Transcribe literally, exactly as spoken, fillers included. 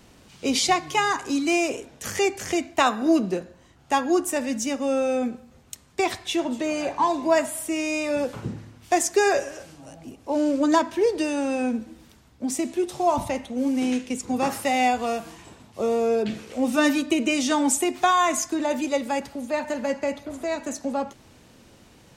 Et chacun, il est très très taroud. Taroud, ça veut dire euh, perturbé, angoissé, euh, parce que on n'a plus de, on sait plus trop en fait où on est, qu'est-ce qu'on va faire. Euh, euh, on veut inviter des gens, on ne sait pas. Est-ce que la ville, elle va être ouverte, elle va pas être ouverte. Est-ce qu'on va